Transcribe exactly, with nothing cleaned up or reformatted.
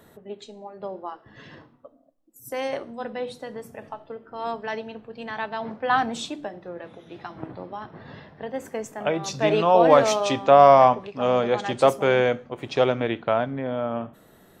Republicii Moldova. Se vorbește despre faptul că Vladimir Putin ar avea un plan și pentru Republica Moldova. Credeți că este în Aici, pericol? Din nou, aș cita, aș cita pe oficiali americani